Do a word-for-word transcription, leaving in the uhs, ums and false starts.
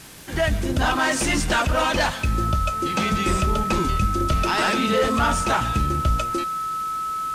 Now my sister, brother, you be the Mugu, I be the master.